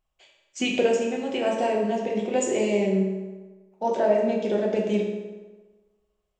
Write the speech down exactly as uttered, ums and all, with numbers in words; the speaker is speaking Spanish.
Sí, pero sí me motivaste a ver unas películas. Em, otra vez me quiero repetir